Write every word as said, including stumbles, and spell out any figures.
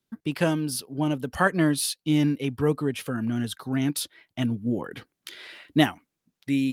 becomes one of the partners in a brokerage firm known as Grant and Ward. Now, the